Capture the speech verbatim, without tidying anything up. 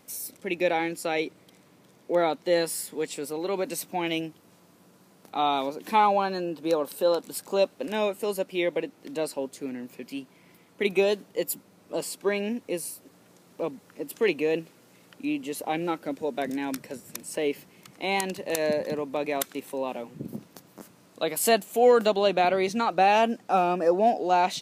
It's pretty good iron sight. Wear out this, which was a little bit disappointing. Uh, I was kind of wanting to be able to fill up this clip, but no, it fills up here, but it, it does hold two hundred fifty. Pretty good. It's a spring is, uh, it's pretty good. You just, I'm not gonna pull it back now because it's safe, and uh, it'll bug out the full auto. Like I said, four double A batteries, not bad. Um, it won't last